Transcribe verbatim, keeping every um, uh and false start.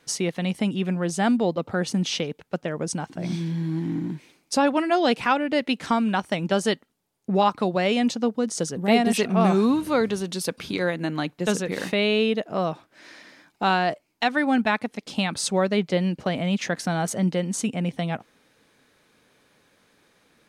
see if anything even resembled a person's shape, but there was nothing. Mm. So I want to know, like, how did it become nothing? Does it walk away into the woods? Does it right. vanish? Does it oh. move, or does it just appear and then, like, disappear? Does it fade? Oh. Uh, everyone back at the camp swore they didn't play any tricks on us and didn't see anything at all.